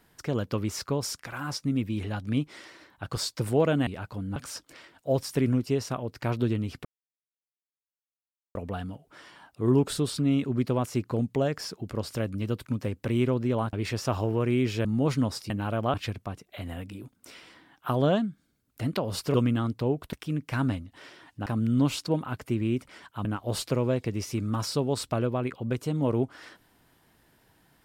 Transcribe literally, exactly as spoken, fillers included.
letovisko s krásnymi výhľadmi, ako stvorené ako nax, odstrihnutie sa od každodenných problémov. Luxusný ubytovací komplex uprostred nedotknutej prírody, navyše sa hovorí, že možnosti na relax čerpať energiu. Ale tento ostrov dominantov, taký kameň, na množstvom aktivít a na ostrove, kedy si masovo spaľovali obete moru,